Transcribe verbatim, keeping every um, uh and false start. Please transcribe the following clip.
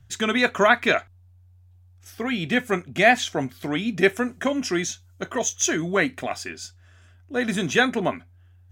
It's going to be a cracker. Three different guests from three different countries across two weight classes. Ladies and gentlemen,